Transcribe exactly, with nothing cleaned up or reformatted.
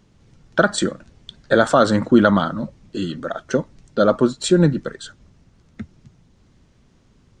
Trazione è la fase in cui la mano e il braccio dalla posizione di presa.